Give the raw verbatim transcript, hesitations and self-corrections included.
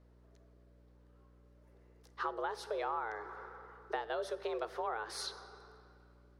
How blessed we are that those who came before us